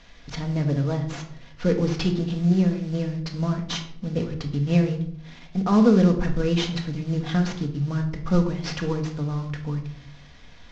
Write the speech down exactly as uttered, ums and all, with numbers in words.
the time nevertheless, for it was taking him nearer and nearer to March, when they were to be married, and all the little preparations for their new housekeeping marked the progress towards the longed-for.